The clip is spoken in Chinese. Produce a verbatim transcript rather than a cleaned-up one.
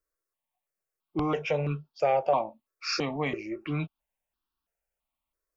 阿真扎道是位于兵库